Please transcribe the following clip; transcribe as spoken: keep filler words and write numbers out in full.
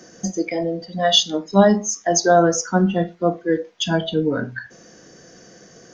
domestic and international flights, as well as contract corporate charter work.